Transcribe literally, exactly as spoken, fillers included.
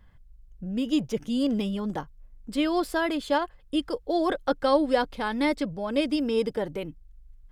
मिगी जकीन नेईं होंदा जे ओह् साढ़े शा इक होर अकाऊ व्याख्यानै च बौह्ने दी मेद करदे न!